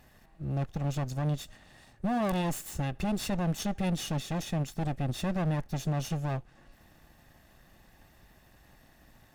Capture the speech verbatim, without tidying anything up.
na który można dzwonić. Numer jest pięć siedem trzy pięć sześć osiem cztery pięć siedem, jak ktoś na żywo